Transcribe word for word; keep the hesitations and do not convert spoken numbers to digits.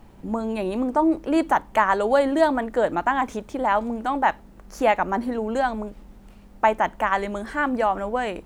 มึงอย่างนี้มึงต้องรีบจัดการแล้วเว้ยเรื่องมันเกิดมาตั้งอาทิตย์ที่แล้วมึงต้องแบบเคลียร์กับมันให้รู้เรื่องมึงไปจัดการเลยมึงห้ามยอมนะเว้ย